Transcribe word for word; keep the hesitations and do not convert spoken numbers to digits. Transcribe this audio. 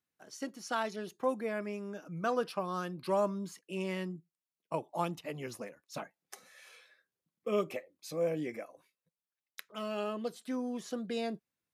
synthesizers, programming, Mellotron, drums, and, oh, on ten years later. Sorry. Okay, so there you go. Um, let's do some band